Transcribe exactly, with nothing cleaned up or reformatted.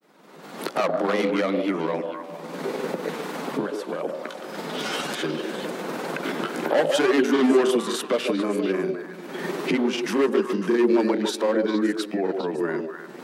Our brave young hero. Rest well. Officer Adrian Morse was a special young man. He was driven from day one when he started in the Explorer program.